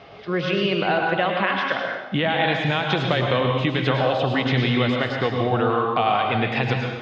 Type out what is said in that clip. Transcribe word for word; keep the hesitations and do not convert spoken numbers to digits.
regime of Fidel Castro. Yeah, and it's not just by boat. Cubans are also reaching the U S Mexico border uh, in the tens of